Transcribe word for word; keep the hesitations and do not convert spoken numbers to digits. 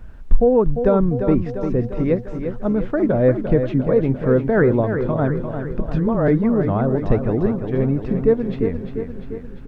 "Poor dumb beast," said T X, "I'm afraid I have kept you waiting for a very long time, but tomorrow you and I will take a little journey to Devonshire."